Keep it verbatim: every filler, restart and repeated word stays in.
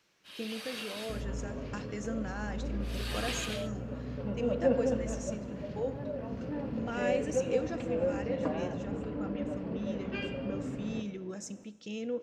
Tem muitas lojas ar artesanais, tem muita decoração, tem muita coisa nesse centro do Porto, mas, assim, eu já fui várias vezes, já fui com a minha família, já fui com meu filho, assim, pequeno,